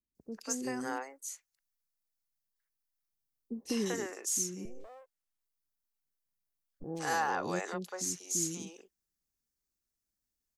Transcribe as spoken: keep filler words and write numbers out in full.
Pues Pues de una también. vez. Sí. Sí. Ah, Oh, bueno, eso pues sí, sí, sí. sí.